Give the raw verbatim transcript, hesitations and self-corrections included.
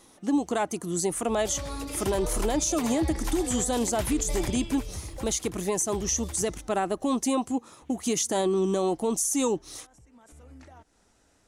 democrático dos enfermeiros, Fernando Fernandes salienta que todos os anos há vírus da gripe, mas que a prevenção dos surtos é preparada com tempo, o que este ano não aconteceu.